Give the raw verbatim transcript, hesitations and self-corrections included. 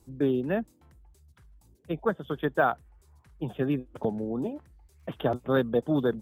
bene, e in questa società inserire comuni, e che avrebbe pure